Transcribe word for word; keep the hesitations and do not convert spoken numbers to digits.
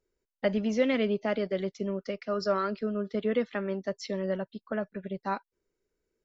La divisione ereditaria delle tenute causò anche un'ulteriore frammentazione della piccola proprietà.